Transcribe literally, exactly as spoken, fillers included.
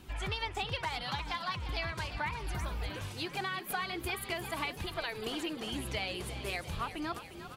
Didn't even think about it. I felt like they were my friends or something. You can add silent discos to how people are meeting these days. They're popping up